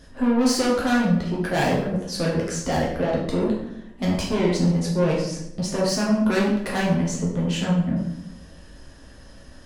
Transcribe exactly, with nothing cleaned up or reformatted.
"Who was so kind?" he cried with a sort of ecstatic gratitude, and tears in his voice, as though some great kindness had been shown him.